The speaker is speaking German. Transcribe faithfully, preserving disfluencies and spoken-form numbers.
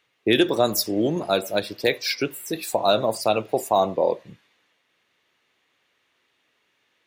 Hildebrands Ruhm als Architekt stützt sich vor allem auf seine Profanbauten.